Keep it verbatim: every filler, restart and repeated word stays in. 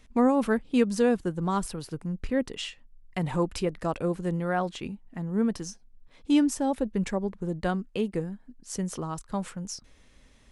Moreover, he observed that the master was looking peartish, and hoped he had got over the neuralgia and rheumatism. He himself had been troubled with a dumb ague since last conference.